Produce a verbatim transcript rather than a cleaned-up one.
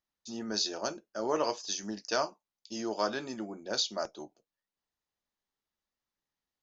n Yimaziɣen, awal ɣef tejmilt-a i yuɣalen i Lwennas Meɛtub.